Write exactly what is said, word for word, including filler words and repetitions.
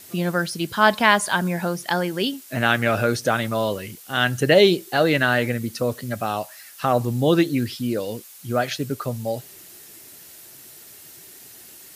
University podcast. I'm your host, Ellie Lee. And I'm your host, Danny Morley. And today, Ellie and I are going to be talking about how the more that you heal, you actually become more